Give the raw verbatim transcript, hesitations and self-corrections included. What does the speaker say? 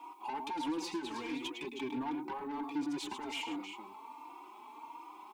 Hot as was his rage, it did not burn up his discretion.